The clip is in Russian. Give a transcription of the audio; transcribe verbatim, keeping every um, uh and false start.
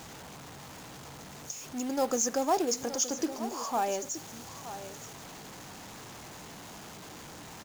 Немного заговаривать про то, что ты глухая.